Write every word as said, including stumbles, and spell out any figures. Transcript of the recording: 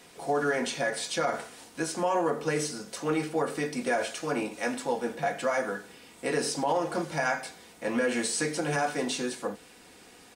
quarter inch hex chuck. This model replaces a twenty-four fifty dash twenty M twelve impact driver. It is small and compact and measures six and a half inches from